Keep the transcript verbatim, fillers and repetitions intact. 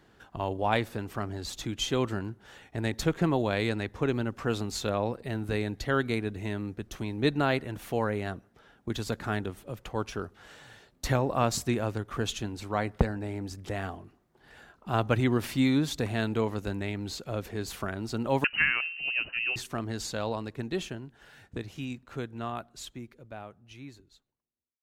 uh, wife and from his two children. And they took him away, and they put him in a prison cell, and they interrogated him between midnight and four a.m., which is a kind of, of torture. Tell us the other Christians, write their names down. Uh, but he refused to hand over the names of his friends, and over from his cell on the condition that he could not speak about Jesus.